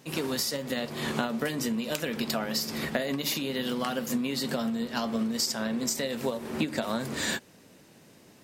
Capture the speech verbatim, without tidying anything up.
I think it was said that uh, Brendan, the other guitarist, uh, initiated a lot of the music on the album this time instead of, well, Yuka on.